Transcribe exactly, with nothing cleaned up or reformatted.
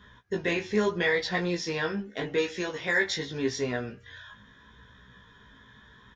The Bayfield Maritime Museum and Bayfield Heritage Museum